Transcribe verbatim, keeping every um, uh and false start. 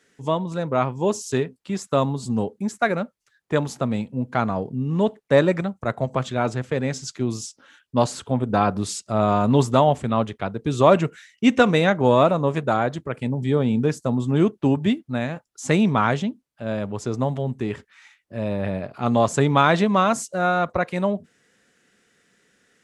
vamos lembrar você que estamos no Instagram. Temos também um canal no Telegram para compartilhar as referências que os nossos convidados uh, nos dão ao final de cada episódio. E também agora, novidade, para quem não viu ainda, estamos no YouTube, né, sem imagem. É, vocês não vão ter é, a nossa imagem, mas uh, para quem não